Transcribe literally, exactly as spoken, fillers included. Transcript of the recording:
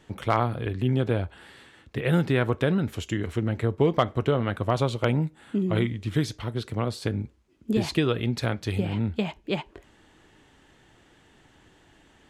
nogle klare øh, linjer der. Det andet, det er, hvordan man forstyrrer, for man kan jo både banke på døren, men man kan faktisk også ringe, mm. og i de fleste praksis kan man også sende yeah. beskeder internt til hinanden. Ja, yeah, ja, yeah, ja. Yeah.